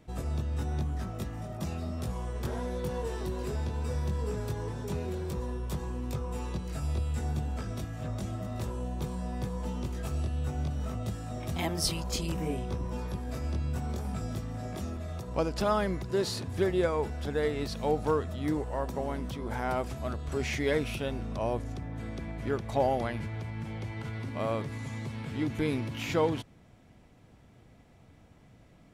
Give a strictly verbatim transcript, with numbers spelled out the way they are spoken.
M Z T V. By the time this video today is over, you are going to have an appreciation of your calling, of you being chosen.